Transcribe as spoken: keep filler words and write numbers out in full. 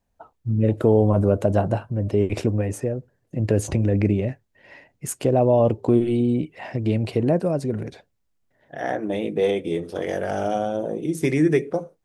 मेरे को मत बता ज्यादा, मैं देख लूंगा इसे अब। इंटरेस्टिंग लग रही है। इसके अलावा और कोई गेम खेल रहा है तो आजकल फिर? आ, नहीं बे, गेम्स वगैरह ये सीरीज ही देखता हूँ।